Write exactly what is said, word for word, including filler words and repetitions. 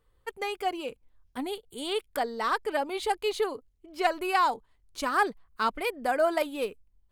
નહીં કરીએ અને એક કલાક રમી શકીશું. જલ્દી આવ, ચાલ આપણે દડો લઈએ.